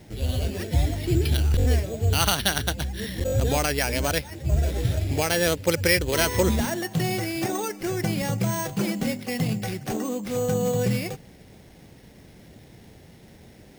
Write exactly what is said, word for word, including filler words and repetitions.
बड़ा जी आ गए बारे बड़ा जी फुल परेड हो रहा है फुल।